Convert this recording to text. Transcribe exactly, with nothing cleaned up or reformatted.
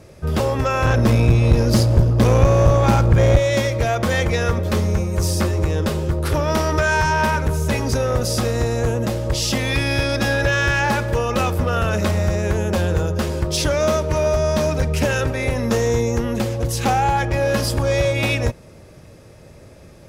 On my knees, oh, I beg, I beg and plead, singing, come out of things unsaid. Shouldn't I pull off my head? And a trouble that can't be named, a tiger's waiting.